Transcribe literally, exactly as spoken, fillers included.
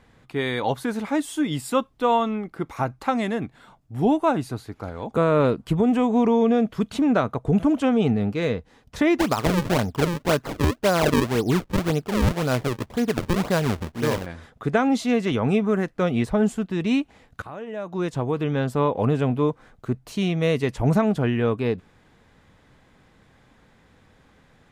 이렇게 업셋을 할 수 있었던 그 바탕에는 뭐가 있었을까요? 그러니까 기본적으로는 두 팀 다 그러니까 공통점이 있는 게 트레이드 마감 제한, 그러니까 일단 이제 올 시즌이 끝나고 나서 이제 트레이드 마감 제한이 있었죠. 네. 그 당시에 이제 영입을 했던 이 선수들이 가을 야구에 접어들면서 어느 정도 그 팀의 이제 정상 전력에